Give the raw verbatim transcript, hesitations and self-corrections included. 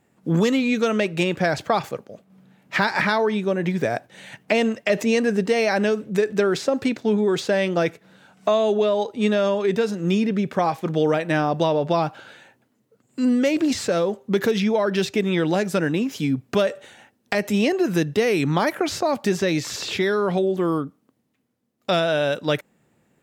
When are you going to make Game Pass profitable? How, how are you going to do that? And at the end of the day, I know that there are some people who are saying like, oh, well, you know, it doesn't need to be profitable right now, blah, blah, blah. Maybe so, because you are just getting your legs underneath you. But at the end of the day, Microsoft is a shareholder, uh, like